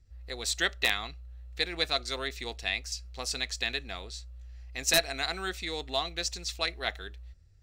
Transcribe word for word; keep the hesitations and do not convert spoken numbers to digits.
It was stripped down, fitted with auxiliary fuel tanks, plus an extended nose, and set an unrefueled long-distance flight record